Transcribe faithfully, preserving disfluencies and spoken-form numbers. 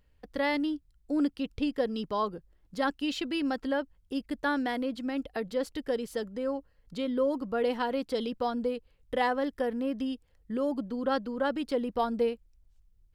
त्रै निं हून किट्ठी करनी पौग जां किश बी मतलब इक तां मैनेजमैंट अडजस्ट करी सकदे ओ जे लोग बड़े हारे चली पौंदे ट्रैवल करने दी लोग दूरा दूरा बी चली पौंदे